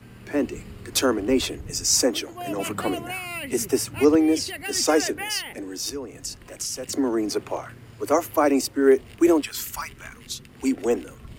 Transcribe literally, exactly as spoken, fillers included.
Pending, determination is essential in overcoming them. It's this willingness, decisiveness, and resilience that sets Marines apart. With our fighting spirit, we don't just fight battles, we win them.